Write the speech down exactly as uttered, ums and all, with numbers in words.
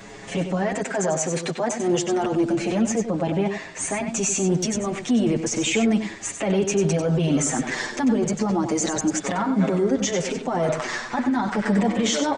Фрипоэт отказался выступать на международной конференции по борьбе с антисемитизмом в Киеве, посвященной столетию дела Бейлиса. Там были дипломаты из разных стран, был и Джеффри Пайет. Однако, когда пришла